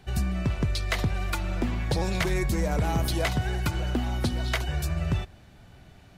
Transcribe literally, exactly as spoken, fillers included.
Mon bébé à la vie.